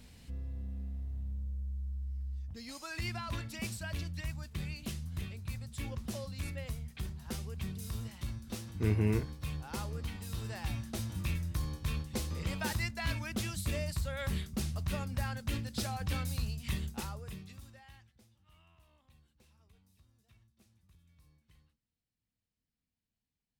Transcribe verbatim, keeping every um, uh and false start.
Do you believe I would take such a dig with me and give it to a policeman? I wouldn't do that. Mm-hmm. I wouldn't do that. And if I did that, would you say, sir, or come down and put the charge on me? I wouldn't do that. Oh, I wouldn't do that.